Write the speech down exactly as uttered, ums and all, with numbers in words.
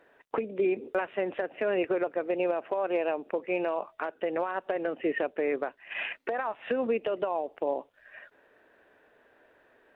Quindi la sensazione di quello che veniva fuori era un pochino attenuata e non si sapeva. Però subito dopo,